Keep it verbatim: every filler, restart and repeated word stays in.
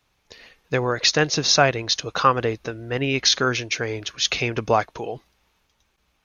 There were extensive sidings to accommodate the many excursion trains which came to Blackpool.